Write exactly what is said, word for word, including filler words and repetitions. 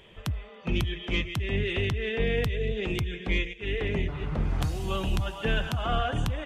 নীল কেটে নীল কেটে ও মজা হাসে